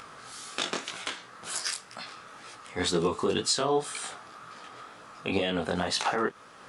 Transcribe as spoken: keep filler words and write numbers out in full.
Here's the booklet itself, again with a nice pirate